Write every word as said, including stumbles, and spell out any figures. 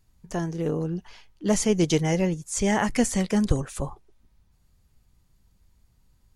Foundry Hall, la sede generalizia a Castel Gandolfo.